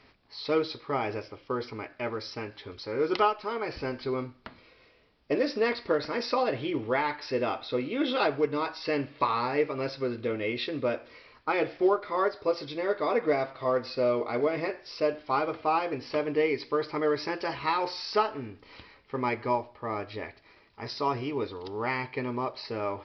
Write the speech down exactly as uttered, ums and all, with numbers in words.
so surprised that's the first time I ever sent to him. So it was about time I sent to him. And this next person, I saw that he racks it up. So usually I would not send five unless it was a donation, but I had four cards plus a generic autograph card, so I went ahead and sent five of five in seven days. First time I ever sent to Hal Sutton for my golf project. I saw he was racking them up, so